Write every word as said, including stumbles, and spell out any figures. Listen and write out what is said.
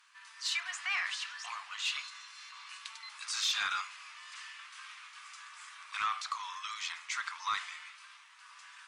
She was there. She was... Or was she? It's a shadow. An optical illusion, trick of light, maybe.